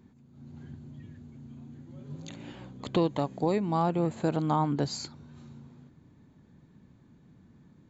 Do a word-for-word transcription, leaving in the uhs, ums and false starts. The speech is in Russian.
кто такой марио фернандес